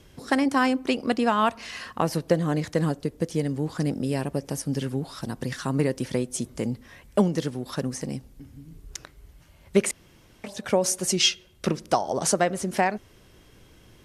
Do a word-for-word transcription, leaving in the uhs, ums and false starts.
Wochenende heim bringt mir die Ware. Also dann habe ich dann halt etwa die am Wochenende mehr Arbeit als unter der Woche. Aber ich kann mir ja die Freizeit dann unter der Woche rausnehmen. Mhm. Wie gesagt, Motocross, das ist brutal. Also wenn man es im Fernsehen